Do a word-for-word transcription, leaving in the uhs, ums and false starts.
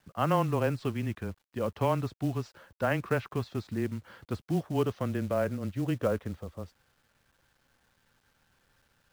Anna und Lorenzo Wienicke, die Autoren des Buches Dein Crashkurs fürs Leben. Das Buch wurde von den beiden und Juri Galkin verfasst.